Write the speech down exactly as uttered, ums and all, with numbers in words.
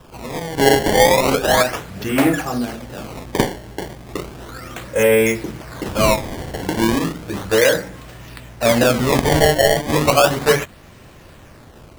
D. A. Uh, is there. And then